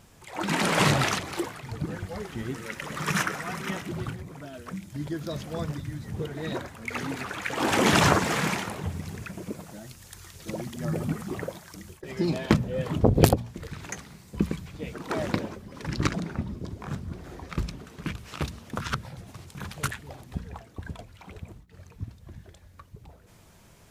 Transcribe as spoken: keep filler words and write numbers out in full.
He gives us one to use to put it in. Okay.